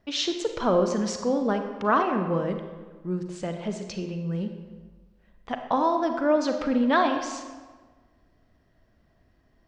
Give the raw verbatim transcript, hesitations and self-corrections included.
I should suppose in a school like Briarwood, Ruth said hesitatingly, that all the girls are pretty nice.